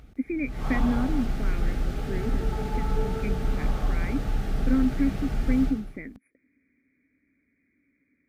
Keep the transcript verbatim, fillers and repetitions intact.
The phoenix fed not on flowers or fruit or gentle drinks at price, but on precious frankincense,